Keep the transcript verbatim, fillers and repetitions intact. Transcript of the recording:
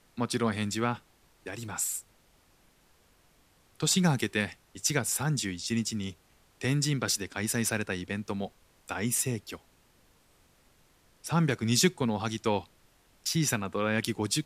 もちろん返事はやります。年が明けていちがつさんじゅういちにちに天神橋で開催されたイベントも大盛況。さんびゃくにじゅっこのおはぎと小さなどら焼きごじゅっ